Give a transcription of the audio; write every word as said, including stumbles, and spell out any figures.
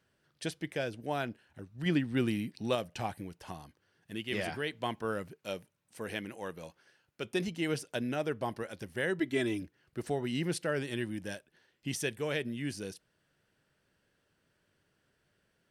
just because, one, I really, really loved talking with Tom. And he gave yeah. us a great bumper of, of for him in Orville. But then he gave us another bumper at the very beginning, before we even started the interview, that he said, go ahead and use this.